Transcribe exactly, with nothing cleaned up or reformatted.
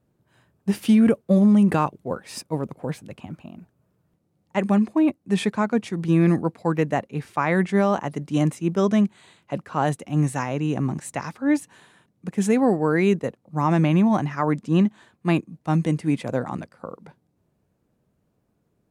The feud only got worse over the course of the campaign. At one point, the Chicago Tribune reported that a fire drill at the D N C building had caused anxiety among staffers because they were worried that Rahm Emanuel and Howard Dean might bump into each other on the curb.